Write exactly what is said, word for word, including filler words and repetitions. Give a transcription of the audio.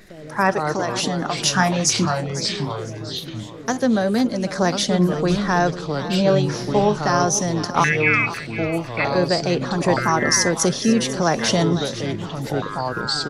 private collection of Chinese composers. At the moment in the collection, we have nearly four thousand artists, over eight hundred artists, so it's a huge collection.